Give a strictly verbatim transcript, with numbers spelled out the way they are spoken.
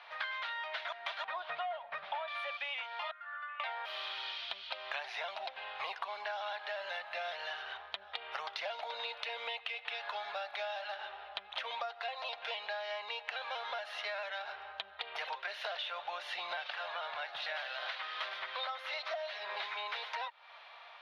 Kazi yangu nikonda wa daladala, ruti yangu nitemeke Kikombagala, chumba kanipenda yani kama masiara, japo pesa shobo sina kama machala, na usijali mimi nita